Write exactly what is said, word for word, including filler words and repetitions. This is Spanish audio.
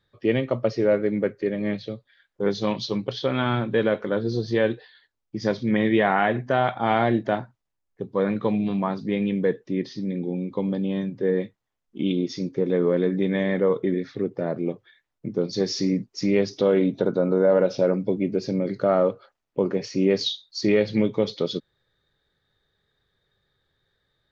tienen capacidad de invertir en eso. Entonces son, son personas de la clase social quizás media alta a alta que pueden como más bien invertir sin ningún inconveniente y sin que le duele el dinero y disfrutarlo. Entonces sí, sí estoy tratando de abrazar un poquito ese mercado porque sí es, sí es muy costoso.